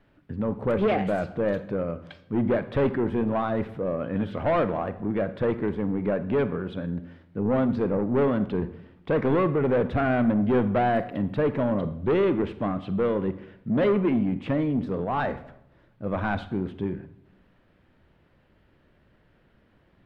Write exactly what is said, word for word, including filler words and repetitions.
There's no question yes. about that. Uh, we've got takers in life, uh, and it's a hard life. We've got takers and we got givers, and the ones that are willing to take a little bit of their time and give back and take on a big responsibility, maybe you change the life of a high school student.